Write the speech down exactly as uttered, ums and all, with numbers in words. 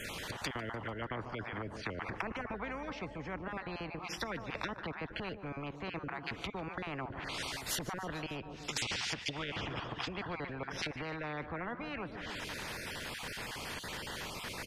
Andiamo veloci sui giornali di quest'oggi, anche perché mi sembra che più o meno si parli di quello, di quello sì, del coronavirus.